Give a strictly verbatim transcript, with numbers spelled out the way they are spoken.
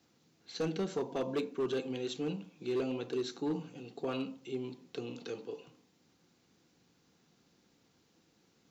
Centre for Public Project Management, Geylang Methodist School, and Kwan Im Tng Temple.